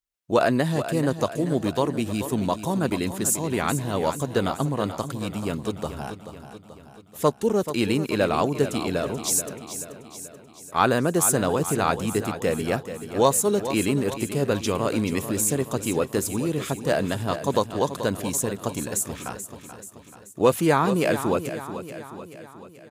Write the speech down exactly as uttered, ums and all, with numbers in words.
وأنها كانت تقوم بضربه ثم قام بالانفصال عنها وقدم أمرا تقييديا ضدها، فاضطرت إيلين إلى العودة إلى روتشستر. على مدى السنوات العديدة التالية واصلت إيلين ارتكاب الجرائم مثل السرقة والتزوير، حتى أنها قضت وقتا في سرقة الأسلحة. وفي عام ألف وتسعمائة